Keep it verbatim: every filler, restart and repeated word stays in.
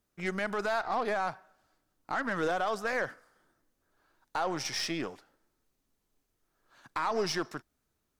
You remember that? Oh yeah, I remember that. I was there. I was your shield. I was your protection.